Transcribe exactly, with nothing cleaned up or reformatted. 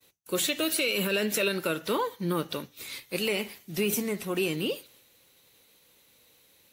કોશેટો છે એ હલનચલન કરતો નહોતો, એટલે દ્વિજને થોડી એની